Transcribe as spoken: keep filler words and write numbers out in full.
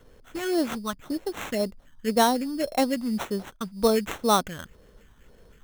Here is what he has said regarding the evidences of bird slaughter.